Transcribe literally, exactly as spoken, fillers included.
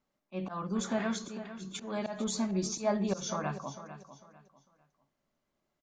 Eta orduz geroztik itsu geratu zen bizialdi osorako.